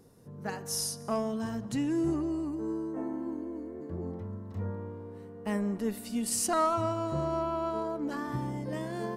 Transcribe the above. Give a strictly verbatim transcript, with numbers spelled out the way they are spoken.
That's all I do. And if you saw my love,